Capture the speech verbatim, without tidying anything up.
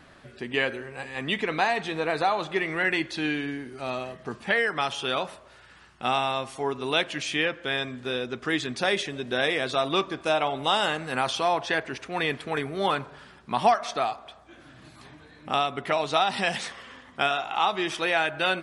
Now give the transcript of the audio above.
together. And you can imagine that as I was getting ready to uh, prepare myself uh, for the lectureship and the, the presentation today, as I looked at that online and I saw chapters twenty and twenty-one, my heart stopped. Uh, because I had, uh, obviously I had done